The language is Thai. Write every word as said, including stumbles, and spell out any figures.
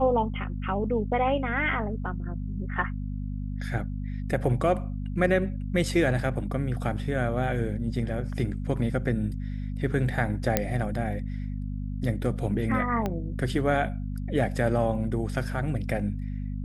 ลองถามเขาดูก็ได้นะอะไรประมาณนี้ค่ะครับแต่ผมก็ไม่ได้ไม่เชื่อนะครับผมก็มีความเชื่อว่าเออจริงๆแล้วสิ่งพวกนี้ก็เป็นที่พึ่งทางใจให้เราได้อย่างตัวผมเองใช่เนี่ยก็คิดว่าอยากจะลองดูสักครั้งเหมือนกัน